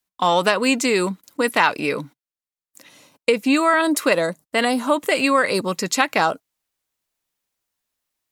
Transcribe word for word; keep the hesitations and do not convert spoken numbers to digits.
all that we do without you. If you are on Twitter, then I hope that you are able to check out